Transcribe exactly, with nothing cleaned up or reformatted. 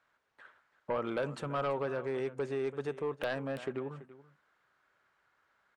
और लंच हमारा होगा जाके एक बजे। एक बजे तो टाइम है शेड्यूल।